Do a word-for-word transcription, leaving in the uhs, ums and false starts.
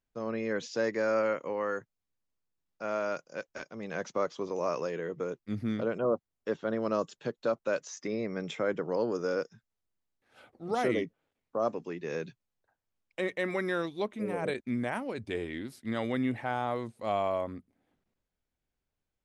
Sony or Sega or uh, I mean, Xbox was a lot later, but mm-hmm. I don't know if, if anyone else picked up that steam and tried to roll with it. I'm right. Sure they probably did. And, and when you're looking yeah. at it nowadays, you know, when you have, um,